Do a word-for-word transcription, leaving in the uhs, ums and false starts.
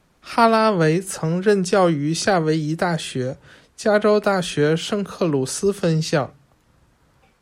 哈拉维曾任教于夏威夷大学、加州大学圣克鲁斯分校。